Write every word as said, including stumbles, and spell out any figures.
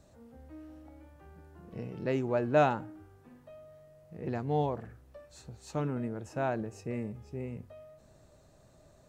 eh, la igualdad, el amor, son universales, sí, sí.